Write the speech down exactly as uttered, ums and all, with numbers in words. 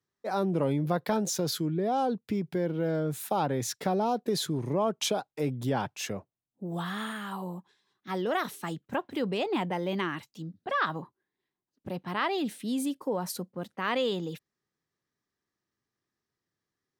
Andrò in vacanza sulle Alpi per fare scalate su roccia e ghiaccio. Wow! Allora fai proprio bene ad allenarti. Bravo! Preparare il fisico a sopportare le